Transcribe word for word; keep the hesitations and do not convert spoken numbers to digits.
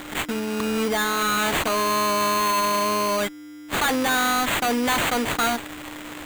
si, la, sol, fa, la, sol, la, sol, fa.